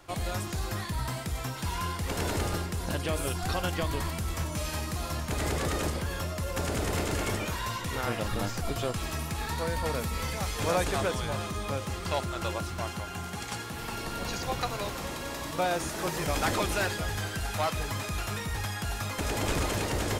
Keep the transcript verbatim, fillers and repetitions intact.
And jungle, Con and jungle. Nice. Nice. Good job. What I can bet but cofnę do was paką. Macie smoka na lot. Bez Godzilla. Na koncerze. Ładnie.